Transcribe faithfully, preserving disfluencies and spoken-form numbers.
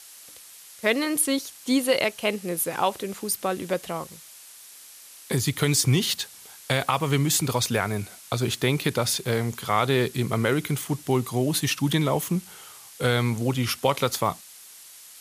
Können sich diese Erkenntnisse auf den Fußball übertragen? Sie können es nicht, aber wir müssen daraus lernen. Also ich denke, dass ähm, gerade im American Football große Studien laufen, ähm, wo die Sportler zwar